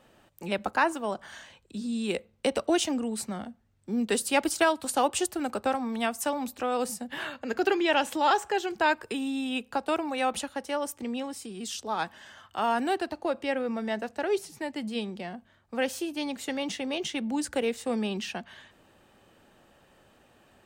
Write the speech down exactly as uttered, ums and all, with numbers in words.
Я ей показывала, и это очень грустно. То есть я потеряла то сообщество, на котором у меня в целом строилось, на котором я росла, скажем так, и к которому я вообще хотела, стремилась и шла. Но это такой первый момент. А второй, естественно, это деньги. В России денег все меньше и меньше, и будет, скорее всего, меньше.